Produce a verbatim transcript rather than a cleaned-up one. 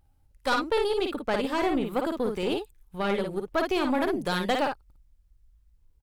Company మీకు పరిహారం ఇవ్వకపోతే వాళ్ళ ఉత్పత్తి అమ్మడం దండగ.